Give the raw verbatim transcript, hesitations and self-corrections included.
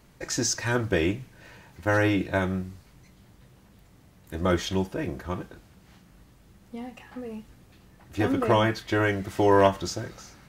Sexes can be a very um, emotional thing, can't it? Yeah, it can be. Have you ever cried during, before or after sex?